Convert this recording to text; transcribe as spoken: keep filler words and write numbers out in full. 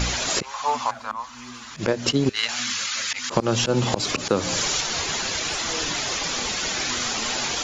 Sing Hoe Hotel, Beatty Lane, Coronation Hospital.